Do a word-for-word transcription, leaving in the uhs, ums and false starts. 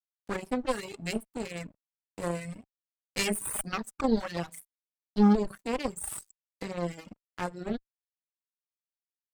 por ejemplo, de, de este, eh, es más como las mujeres eh, adultas